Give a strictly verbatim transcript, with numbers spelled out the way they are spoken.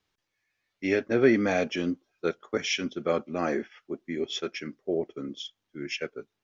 He had never imagined that questions about life would be of such importance to a shepherd.